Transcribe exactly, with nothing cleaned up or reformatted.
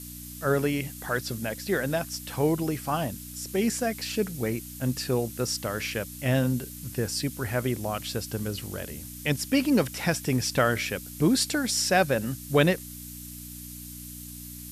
early parts of next year, and that's totally fine. SpaceX should wait until the Starship and the Super Heavy launch system is ready. And speaking of testing Starship, Booster seven, when it